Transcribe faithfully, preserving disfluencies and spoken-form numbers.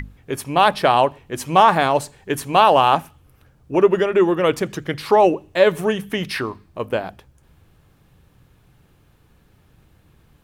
It's my child. It's my house. It's my life. What are we going to do? We're going to attempt to control every feature of that.